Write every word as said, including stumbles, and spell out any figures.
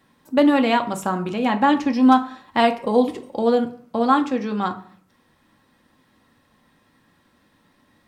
Ben öyle yapmasam bile, yani ben çocuğuma, er, oğlan, oğlan çocuğuma